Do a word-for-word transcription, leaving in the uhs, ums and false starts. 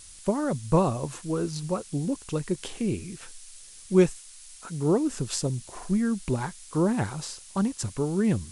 Far above was what looked like a cave, with a growth of some queer black grass on its upper rim.